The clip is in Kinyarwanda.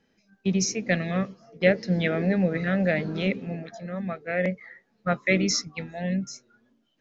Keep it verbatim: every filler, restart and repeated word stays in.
Iri siganwa ryatumye bamwe mu bihangange mu mukino w'amagare nka Felice Gimondi